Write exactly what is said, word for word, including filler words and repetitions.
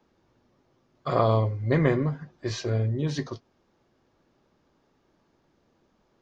Uh, Mimim is a musical